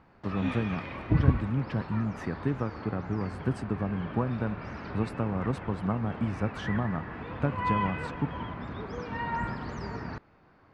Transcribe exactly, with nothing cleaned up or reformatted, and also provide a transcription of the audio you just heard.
Urządzenia. Urzędnicza inicjatywa, która była zdecydowanym błędem, została rozpoznana i zatrzymana. Tak działa skuteczność.